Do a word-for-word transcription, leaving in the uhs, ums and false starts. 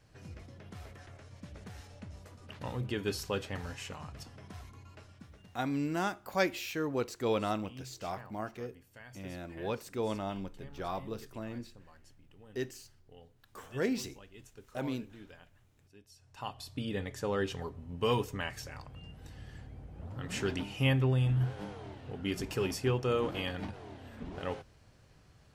Why don't we give this sledgehammer a shot? I'm not quite sure what's going on with the stock market and what's going on with the jobless claims. It's crazy. I mean, its top speed and acceleration were both maxed out. I'm sure the handling will be its Achilles heel, though, and that'll